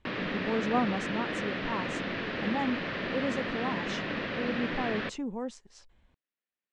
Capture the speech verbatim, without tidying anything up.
The bourgeois must not see it pass, and then it is a calash. It would require two horses.